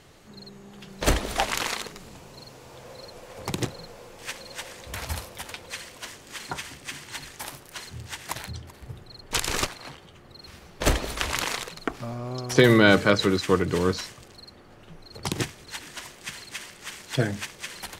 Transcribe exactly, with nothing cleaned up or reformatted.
Uh, Same uh, password as for the doors. Okay.